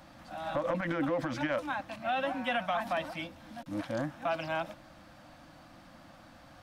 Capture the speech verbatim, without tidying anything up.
Uh, How big do the gophers get? Uh, they can get about five feet. Okay. Five and a half.